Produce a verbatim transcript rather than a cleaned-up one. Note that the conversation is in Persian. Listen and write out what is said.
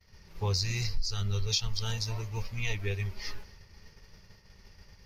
بازی زن داداشم زنگ زد و گفت میای بریم